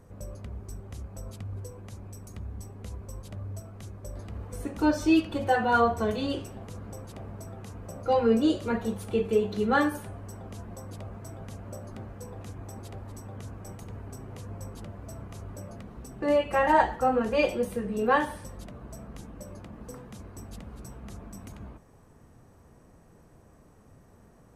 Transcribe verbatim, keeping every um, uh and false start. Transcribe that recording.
少し毛束を取り、ゴムに巻きつけていきます。上からゴムで結びます。